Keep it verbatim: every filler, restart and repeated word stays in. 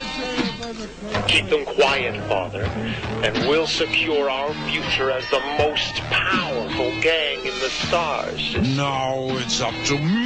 Keep them quiet, Father, and we'll secure our future as the most powerful gang in the stars. Now it's up to me.